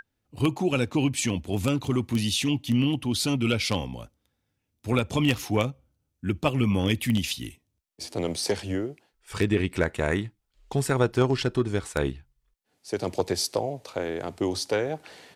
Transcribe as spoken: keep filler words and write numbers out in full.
Recours à la corruption pour vaincre l'opposition qui monte au sein de la Chambre. Pour la première fois, le Parlement est unifié. C'est un homme sérieux. Frédéric Lacaille, conservateur au château de Versailles. C'est un protestant, très, un peu austère,